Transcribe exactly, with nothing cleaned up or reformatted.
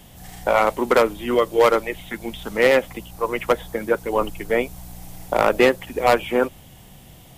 uh, para o Brasil agora nesse segundo semestre, que provavelmente vai se estender até o ano que vem, uh, dentre a agenda